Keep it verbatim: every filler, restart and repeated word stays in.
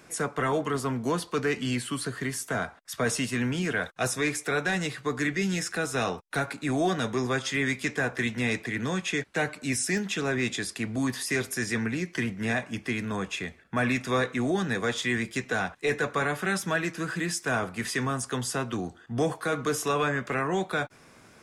прообразом Господа Иисуса Христа. Спаситель мира о своих страданиях и погребении сказал: «Как Иона был во чреве кита три дня и три ночи, так и Сын Человеческий будет в сердце земли три дня и три ночи». Молитва Ионы во чреве кита – это парафраз молитвы Христа в Гефсиманском саду. Бог как бы словами пророка